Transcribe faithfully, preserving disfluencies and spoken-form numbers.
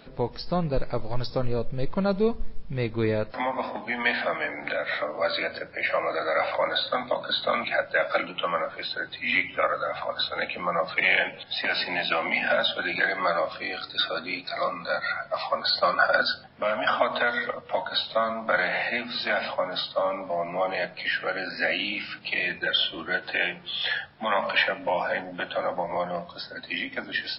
پاکستان در افغانستان یاد میکند و میگوید ما به خوبی میفهمیم در وضعیت پیش آمده در افغانستان پاکستان حداقل دو تا منافع استراتژیک داره در افغانستان که منافع سیاسی نظامی هست و دیگری منافع اقتصادی کلان در افغانستان هست. به همین خاطر پاکستان برای حفظ افغانستان به عنوان یک کشور ضعیف که در صورت مناقشه با هند بتونه با عنوان استراتژیک ازش